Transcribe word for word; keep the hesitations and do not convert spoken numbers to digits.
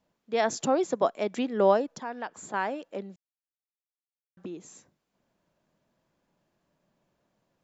There are stories about Adrin Loi, Tan Lark Sye and Davis